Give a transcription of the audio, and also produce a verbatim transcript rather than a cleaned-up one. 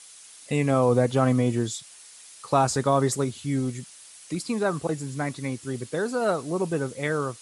you know, that Johnny Majors classic, obviously huge. These teams haven't played since nineteen eighty-three, but there's a little bit of air of